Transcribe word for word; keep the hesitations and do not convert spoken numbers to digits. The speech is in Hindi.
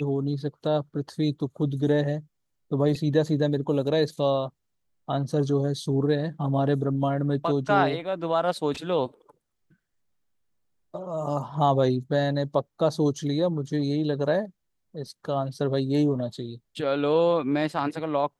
हो नहीं सकता, पृथ्वी तो खुद ग्रह है। तो भाई सीधा सीधा मेरे को लग रहा है इसका आंसर जो है सूर्य है, हमारे ब्रह्मांड में तो जो। पक्का एक बार दोबारा सोच लो। आ, हाँ भाई मैंने पक्का सोच लिया, मुझे यही लग रहा है इसका आंसर भाई यही होना चाहिए। चलो मैं इस आंसर का लॉक